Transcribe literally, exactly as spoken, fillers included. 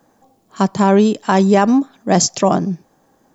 Ayam Restaurant